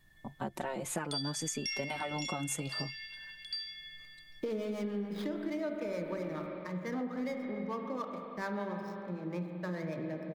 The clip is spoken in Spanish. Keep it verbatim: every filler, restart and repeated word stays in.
atravesarlo. No sé si tenés algún consejo. Eh, yo creo que, bueno, al ser mujeres un poco estamos en esto de lo que